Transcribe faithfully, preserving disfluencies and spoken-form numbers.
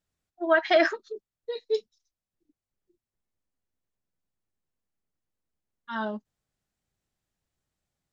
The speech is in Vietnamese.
Thua theo. Ờ.